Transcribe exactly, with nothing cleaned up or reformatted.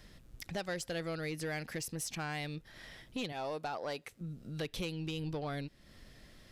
that verse that everyone reads around Christmas time, you know, about like the king being born.